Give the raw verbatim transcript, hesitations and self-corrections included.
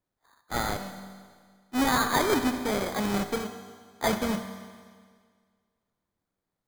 Uh, yeah, I would just say, I mean, I think, I think